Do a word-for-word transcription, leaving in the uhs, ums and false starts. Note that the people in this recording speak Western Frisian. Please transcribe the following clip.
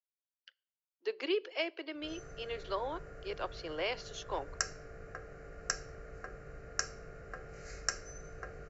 De grypepidemy yn ús lân giet op syn lêste skonk.